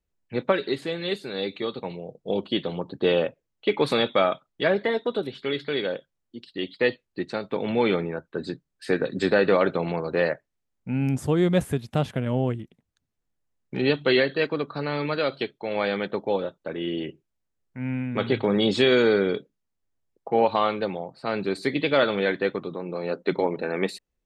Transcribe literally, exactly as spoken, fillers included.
やっぱり エスエヌエス の影響とかも大きいと思ってて、結構そのやっぱ、やりたいことで一人一人が生きていきたいってちゃんと思うようになったじ世代、時代ではあると思うので、うん、そういうメッセージ確かに多い。で、やっぱりやりたいこと叶うまでは結婚はやめとこうだったり、うまあ結ん、構にじゅう後半でもさんじゅう過ぎてからでもやりたいことどんどんやっていこうみたいなメッセージ